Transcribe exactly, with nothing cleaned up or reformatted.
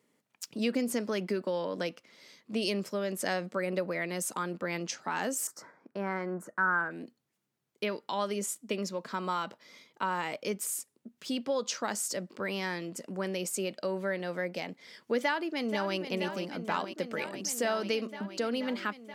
you can simply Google like the influence of brand awareness on brand trust, and um, it, all these things will come up. Uh, it's people trust a brand when they see it over and over again without even without knowing even anything knowing, about knowing, the brand. So they don't even have